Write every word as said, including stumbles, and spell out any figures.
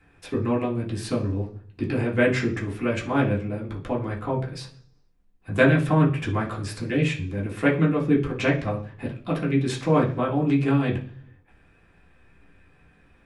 Though no longer discernible, did I venture to flash my lead lamp upon my compass. And then I found, to my consternation, that a fragment of the projectile had utterly destroyed my only guide.